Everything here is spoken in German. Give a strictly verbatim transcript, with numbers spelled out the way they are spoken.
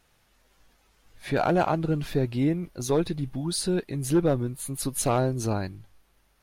Für alle anderen Vergehen sollte die Buße in Silbermünzen zu zahlen sein.